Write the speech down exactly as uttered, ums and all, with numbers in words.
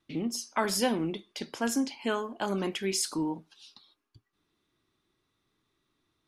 Students are zoned to Pleasant Hill Elementary School.